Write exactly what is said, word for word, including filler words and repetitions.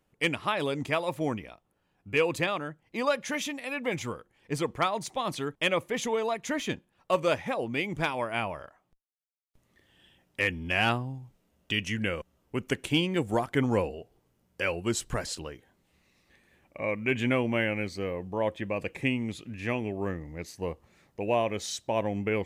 in Highland, California. Bill Towner, electrician and adventurer, is a proud sponsor and official electrician of the Helming Power Hour. And now, did you know, with the king of rock and roll, Elvis Presley. Uh, did you know, man, is uh, brought to you by the King's Jungle Room. It's the, the wildest spot on Bill